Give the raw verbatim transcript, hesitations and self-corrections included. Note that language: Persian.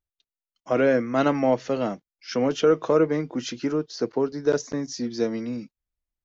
آره منم موافقم. شما چرا کارو به این کوچیکی رو سپردی دست این سیب زمینی؟